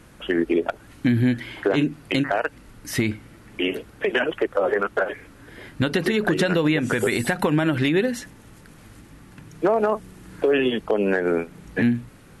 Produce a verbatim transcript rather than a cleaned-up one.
posibilidad. Uh-huh. Planificar en, sí. y señales que todavía no está. No te estoy escuchando bien, Pepe. ¿Estás con manos libres? No, no. Estoy con el... Mm.